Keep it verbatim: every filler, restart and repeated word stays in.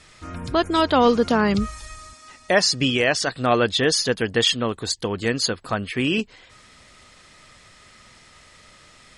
But not all the time. S B S acknowledges the traditional custodians of country